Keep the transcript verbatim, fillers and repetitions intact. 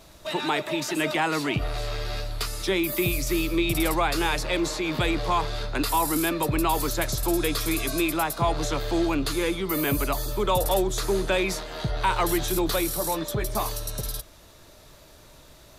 Put my piece in the gallery. J D Z Media right now, it's M C Vapor. And I remember when I was at school, they treated me like I was a fool. And yeah, you remember the good old old school days. At Original Vapor on Twitter.